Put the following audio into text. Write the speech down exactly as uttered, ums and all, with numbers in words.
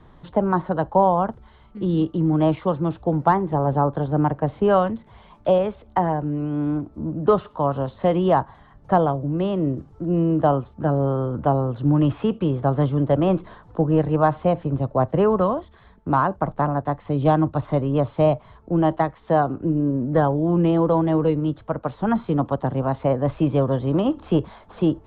estem massa d'acord, i, i m'uneixo als meus companys a les altres demarcacions, és eh, dos coses. Seria que l'augment dels, del, dels municipis, dels ajuntaments, pugui arribar a ser fins a quatre euros, val? Per tant, la taxa ja no passaria a ser una taxa d'un euro, un euro i mig per persona, sinó pot arribar a ser de sis euros i mig, si, si